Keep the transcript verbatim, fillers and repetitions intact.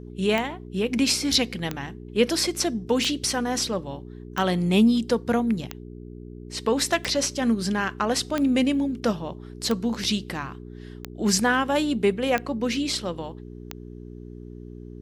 je, je, když si řekneme, je to sice boží psané slovo, ale není to pro mě. Spousta křesťanů zná alespoň minimum toho, co Bůh říká. Uznávají Bibli jako boží slovo,